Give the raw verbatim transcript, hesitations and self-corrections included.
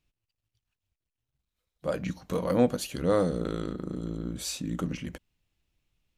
Bah du coup pas vraiment parce que là, euh, si comme je l'ai